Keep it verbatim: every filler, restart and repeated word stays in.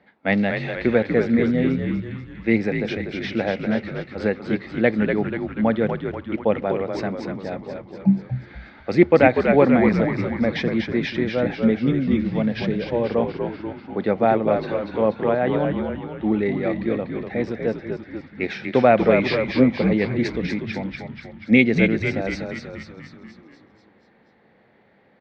melynek következményei végzetesek is lehetnek az egyik legnagyobb magyar iparvállalat szempontjából. Az iparág kormányzati megsegítésével még mindig van esély arra, hogy a vállalat talpra álljon, túlélje a kialakult helyzetet, és továbbra is munkahelyet biztosítson négyezer-ötszáz